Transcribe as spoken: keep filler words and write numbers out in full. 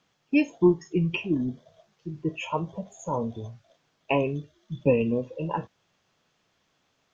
His books include "Keep the Trumpets Sounding" and "Burners and Others".